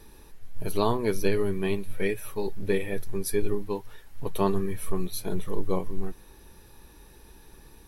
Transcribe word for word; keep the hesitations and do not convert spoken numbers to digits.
As long as they remained faithful, they had considerable autonomy from the central government.